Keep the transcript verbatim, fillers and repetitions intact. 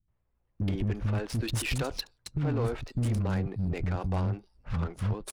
Ebenfalls durch die Stadt verläuft die Main-Neckar-Bahn Frankfurt.